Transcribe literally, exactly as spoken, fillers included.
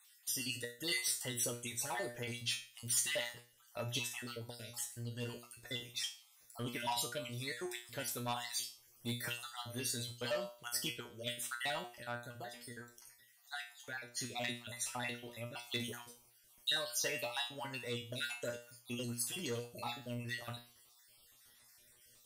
see that this takes up the entire page instead of just a little blank in the middle of the page. And we can also come in here and customize the color of this as well. Let's keep it white for now, and I'll come back here. I go back to adding my title and my video. Now let's say that I wanted a background in the video, I wanted it on